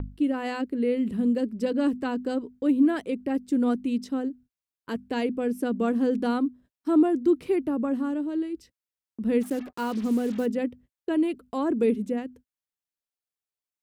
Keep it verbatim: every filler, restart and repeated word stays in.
किरायाक लेल ढंगक जगह ताकब ओहिना एकटा चुनौती छल, आ ताहि पर सँ बढ़ल दाम हमर दुखे टा बढ़ा रहल अछि। भरिसक आब हमर बजट कनेक और बढ़ि जायत।